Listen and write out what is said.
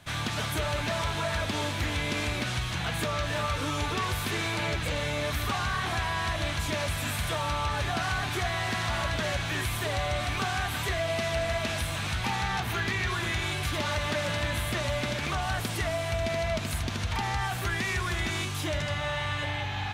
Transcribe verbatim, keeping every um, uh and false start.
I don't know where we'll be, I don't know who will see it. If I had a chance to start again, I'd make the same mistakes every weekend. I'd make the same mistakes every weekend.